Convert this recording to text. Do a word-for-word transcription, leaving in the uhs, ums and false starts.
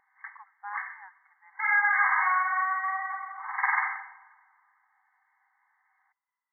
Compare anche nel